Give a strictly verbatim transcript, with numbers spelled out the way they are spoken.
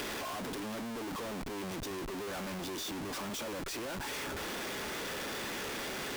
από το κοινό υλικών που είναι και υπογεγραμμένη και έχει προφανώς άλλη αξία.